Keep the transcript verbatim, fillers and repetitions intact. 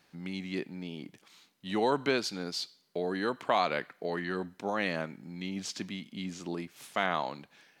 immediate need. Your business or your product or your brand needs to be easily found